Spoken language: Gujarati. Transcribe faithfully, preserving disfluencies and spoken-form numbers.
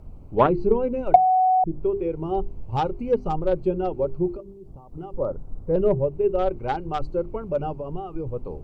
વાઇસરોયને સિત્તોતેરમાં ભારતીય સામ્રાજ્યના વટહુકમની સ્થાપના પર તેનો હોદ્દેદાર ગ્રાન્ડ માસ્ટર પણ બનાવવામાં આવ્યો હતો.